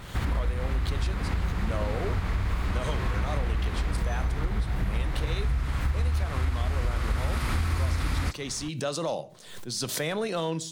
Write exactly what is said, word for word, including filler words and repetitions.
Are they only kitchens? No. No, they're not only kitchens. Bathrooms, man cave, any kind of remodel around your home. Cross Kitchens K C does it all. This is a family-owned